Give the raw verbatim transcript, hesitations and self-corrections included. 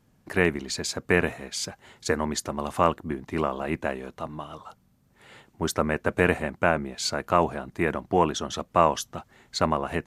kreivillisessä perheessä sen omistamalla Falkbyn tilalla Itä-Götanmaalla. Muistamme, että perheen päämies sai kauhean tiedon puolisonsa paosta samalla hetki